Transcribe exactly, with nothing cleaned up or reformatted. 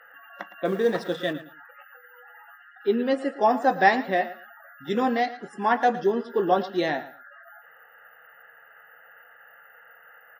Coming to the next question, इनमें से कौन सा बैंक है जिन्होंने स्मार्ट अप जोन्स को लॉन्च किया है?